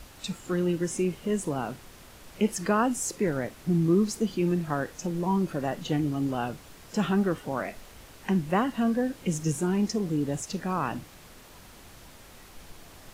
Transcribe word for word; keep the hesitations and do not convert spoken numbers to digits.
to freely receive His love. It's God's Spirit who moves the human heart to long for that genuine love, to hunger for it, and that hunger is designed to lead us to God.